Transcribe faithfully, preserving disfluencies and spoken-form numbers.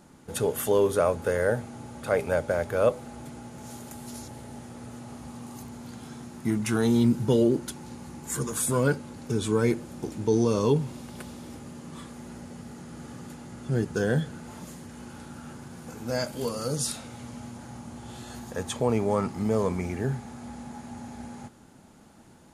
until it flows out there. Tighten that back up. Your drain bolt for the front is right below, right there. That was a twenty-one millimeter.